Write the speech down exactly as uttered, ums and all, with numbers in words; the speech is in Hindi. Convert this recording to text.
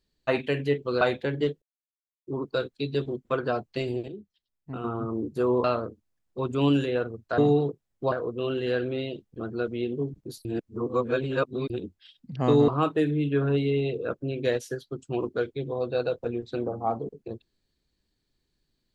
फाइटर जेट वगैरह, फाइटर जेट उड़ करके जब ऊपर जाते हैं, हम्म। अम, जो अ, ओजोन लेयर होता है, तो वह ओजोन लेयर में मतलब ये लोग इसमें जो बबल ही लगे हुए हैं, हाँ तो हाँ। वहां पे भी जो है ये अपनी गैसेस को छोड़ करके बहुत ज्यादा पोल्यूशन बढ़ा देते हैं।